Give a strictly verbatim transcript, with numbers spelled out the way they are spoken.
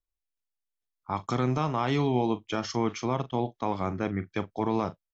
Акырындан айыл болуп жашоочулар толукталганда мектеп курулат.